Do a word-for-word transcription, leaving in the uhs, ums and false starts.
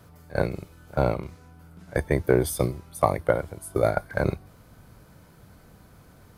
And um, I think there's some sonic benefits to that. And